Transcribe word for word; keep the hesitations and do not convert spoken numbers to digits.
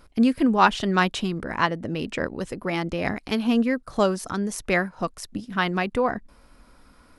And you can wash in my chamber," added the Major with a grand air, "and hang your clothes on the spare hooks behind my door."